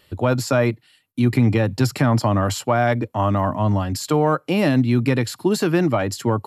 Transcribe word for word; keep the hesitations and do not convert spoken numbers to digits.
website. You can get discounts on our swag on our online store, and you get exclusive invites to our